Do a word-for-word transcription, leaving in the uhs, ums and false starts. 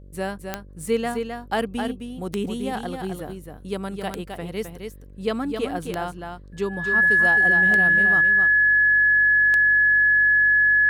ضلع عربی مديرية الغيظة یمن کا ایک فہرست یمن کے اضلاع جو محافظہ المہرہ میں واقع